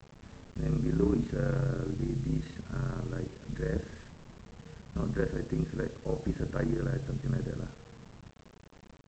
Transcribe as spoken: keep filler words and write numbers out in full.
Then below is a ladies uh, like dress, not dress, I think it's like office attire, like something like that lah.